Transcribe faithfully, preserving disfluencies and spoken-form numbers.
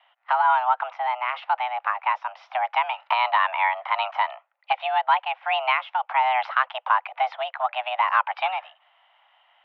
Hello and welcome to the Nashville Daily Podcast. I'm Stuart Deming. And I'm Aaron Pennington. If you would like a free Nashville Predators hockey puck, this week we'll give you that opportunity.